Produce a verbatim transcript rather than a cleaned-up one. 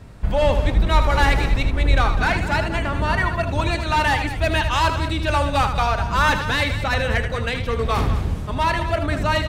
वो इतना बड़ा है कि दिख भी नहीं रहा। गाइस साइरन हेड हमारे ऊपर गोलियां चला रहा है, इस पे मैं आरपीजी चलाऊंगा और आज मैं इस साइरन हेड को नहीं छोड़ूंगा। हमारे ऊपर मिसाइल